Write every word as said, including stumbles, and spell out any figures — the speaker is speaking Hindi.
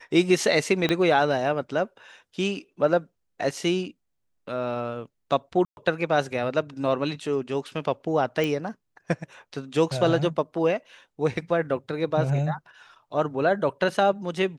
एक इस ऐसे मेरे को याद आया, मतलब कि मतलब ऐसे ही अ, पप्पू डॉक्टर के पास गया, मतलब नॉर्मली जो जोक्स में पप्पू आता ही है ना। तो जोक्स वाला जो हाँ पप्पू है, वो एक बार डॉक्टर के हाँ पास हाँ। गया और बोला, डॉक्टर साहब मुझे